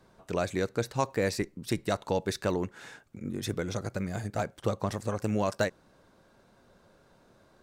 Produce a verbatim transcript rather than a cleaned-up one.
jotka sitten hakee sit jatko-opiskeluun Sibelius Akatemiaan tai konservatorioihin muualta.